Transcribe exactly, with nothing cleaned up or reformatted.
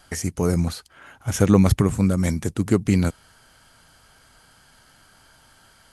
sí podemos hacerlo más profundamente. ¿Tú qué opinas?